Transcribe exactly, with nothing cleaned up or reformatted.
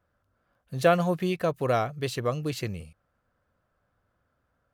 जाह्नभि कापुरा बेसेबां बैसोनि?